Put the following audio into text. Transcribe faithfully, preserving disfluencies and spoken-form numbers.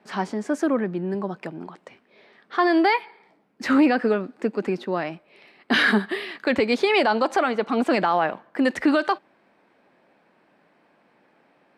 자신 스스로를 믿는 것밖에 없는 것 같아. 하는데 조이가 그걸 듣고 되게 좋아해. 그걸 되게 힘이 난 것처럼 이제 방송에 나와요. 근데 그걸 딱